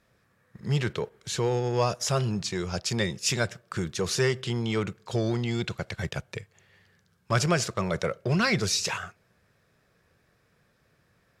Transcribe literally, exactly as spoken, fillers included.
見るとしょうわさんじゅうはちねんしがく助成金による購入とかって書いてあって、まじまじと考えたら同い年じゃん。